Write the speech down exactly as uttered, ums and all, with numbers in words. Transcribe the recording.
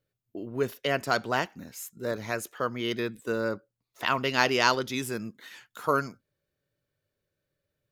with anti-Blackness that has permeated the founding ideologies and current